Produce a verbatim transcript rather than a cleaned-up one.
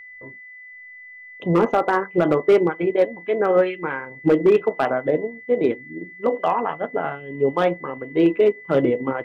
nói sao ta, lần đầu tiên mà đi đến một cái nơi mà mình đi không phải là đến cái điểm lúc đó là rất là nhiều mây, mà mình đi cái thời điểm mà